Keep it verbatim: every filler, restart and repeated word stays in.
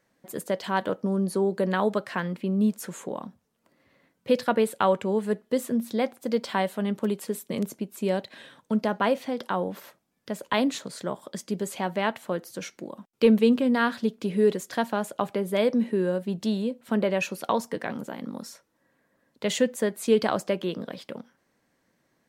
Jetzt ist der Tatort nun so genau bekannt wie nie zuvor. Petra B.'s Auto wird bis ins letzte Detail von den Polizisten inspiziert und dabei fällt auf, das Einschussloch ist die bisher wertvollste Spur. Dem Winkel nach liegt die Höhe des Treffers auf derselben Höhe wie die, von der der Schuss ausgegangen sein muss. Der Schütze zielte aus der Gegenrichtung.